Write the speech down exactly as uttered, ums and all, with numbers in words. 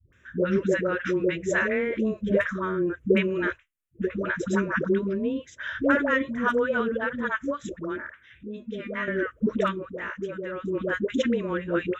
و روزگارشون بگذره اینکه بخوان بمونن توی خونه اساسا مقدور نیست. بنابراین هوای آلوده رو تنفس میکنن. اینکه در کوتاه مدت یا دراز مدت به چه بیماری‌هایی